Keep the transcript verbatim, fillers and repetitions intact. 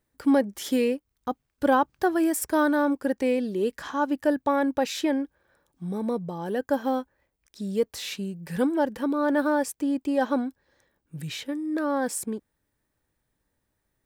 मध्ये अप्राप्तवयस्कानां कृते लेखाविकल्पान् पश्यन् मम बालकः कियत् शीघ्रं वर्धमानः अस्ति इति अहं विषण्णा अस्मि।